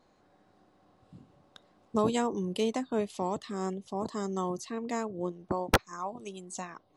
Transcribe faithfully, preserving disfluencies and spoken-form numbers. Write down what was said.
老友唔記得去火炭火炭路參加緩步跑練習